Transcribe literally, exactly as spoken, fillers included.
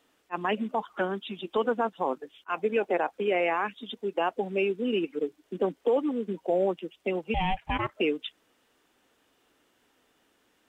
a mais importante de todas as rodas. A biblioterapia é a arte de cuidar por meio do livro. Então, todos os encontros têm o viés terapêutico.